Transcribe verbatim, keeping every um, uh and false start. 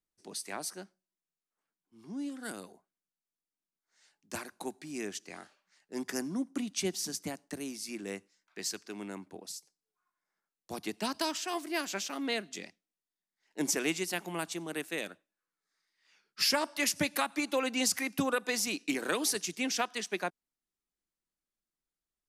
postească? Nu-i rău. Dar copiii ăștia încă nu pricep să stea trei zile pe săptămână în post. Poate tata așa vrea și așa merge. Înțelegeți acum la ce mă refer? șaptesprezece capitole din Scriptură pe zi. E rău să citim șaptesprezece capitole?